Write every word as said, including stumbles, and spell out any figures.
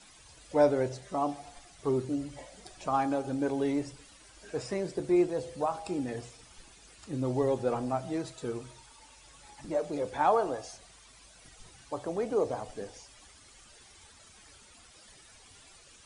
whether it's Trump, Putin, China, the Middle East, there seems to be this rockiness in the world that I'm not used to, and yet we are powerless. What can we do about this?